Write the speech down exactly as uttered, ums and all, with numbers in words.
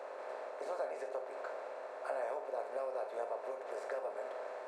This was an easy topic, and I hope that now that you have approved this government,